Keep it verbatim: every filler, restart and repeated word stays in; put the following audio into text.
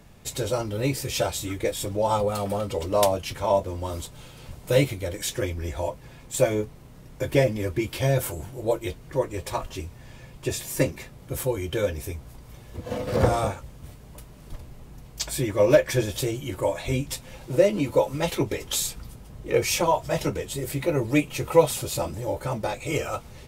Just underneath the chassis you get some wire wound ones or large carbon ones. They can get extremely hot. So again, you know, be careful what you what you're touching. Just think before you do anything. Uh, so you've got electricity, you've got heat, then you've got metal bits, you know, sharp metal bits. If you're going to reach across for something or come back here,